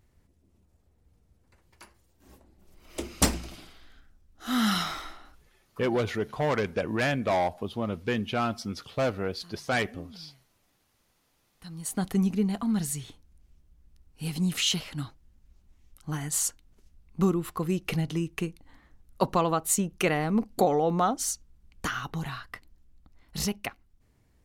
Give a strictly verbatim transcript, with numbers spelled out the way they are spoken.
It was recorded that Randolph was one of Ben Johnson's cleverest disciples. Ta mě snad nikdy neomrzí. Je v ní všechno. Les, borůvkový knedlíky, opalovací krém, kolomas, táborák, řeka.